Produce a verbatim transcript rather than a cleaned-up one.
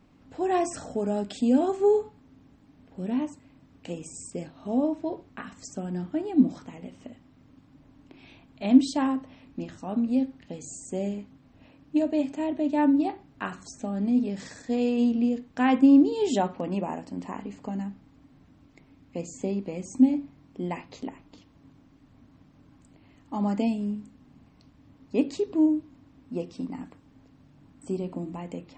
پر از خوراکی‌ها و پر از قصه ها و افسانه های مختلفه. امشب میخوام یه قصه یا بهتر بگم یه افسانه خیلی قدیمی ژاپنی براتون تعریف کنم. قصه‌ای به اسم لک لک. آماده این؟ یکی بود، یکی نبود. زیر گنبد